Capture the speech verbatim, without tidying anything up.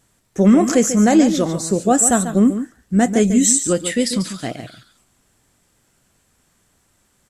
Pour montrer son allégeance au roi Sargon, Matthaius doit tuer son frère.